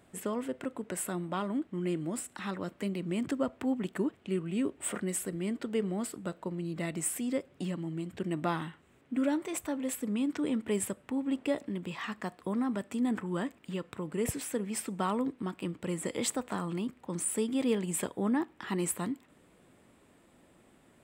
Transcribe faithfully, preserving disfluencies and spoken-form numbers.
resolve preocupação balão no nemos halo atendimento ba público, liu-liu fornecimento bemos ba comunidade sira e a momento neba. Durante o estabelecimento empresa pública nebe hakat ona batina rua e a progresso serviço balão mak empresa estatal ne consegue realizar ona hanesan